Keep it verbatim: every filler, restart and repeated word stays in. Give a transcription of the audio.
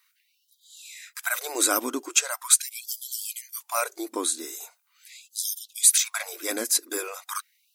K prvnímu závodu Kučera postavil jeden o pár dní později. Závod o stříbrný věnec byl pro